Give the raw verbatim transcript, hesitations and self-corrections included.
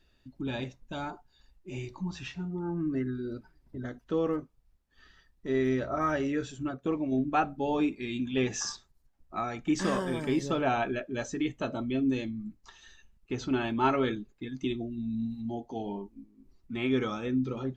película esta, eh, ¿cómo se llama? El, el actor, eh, ay Dios, es un actor como un bad boy eh, inglés. Ah, el que hizo, el que Ah, hizo ya. la, la, la serie esta también de, mm, que es una de Marvel, que él tiene como un moco negro adentro. Ay,